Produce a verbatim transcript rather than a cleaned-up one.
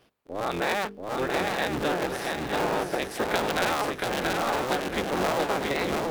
Well, on that, well, we're going to end this. Thanks for coming out. Thanks for coming out. Letting people know about the game.